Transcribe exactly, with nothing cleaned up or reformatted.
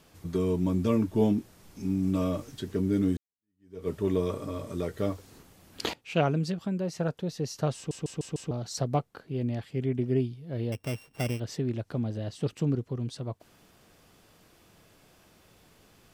د مندن قوم چې کوم دینو د ټوله علاقه شاه عالم زیب خان د سره تاسو سبق یعنی اخیری ډیګری یا تاسو فارغ شوي لکه مزه سر څومره پوروم سبق